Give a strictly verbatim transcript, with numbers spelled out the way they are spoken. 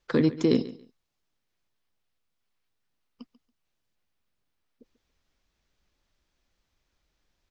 借りて、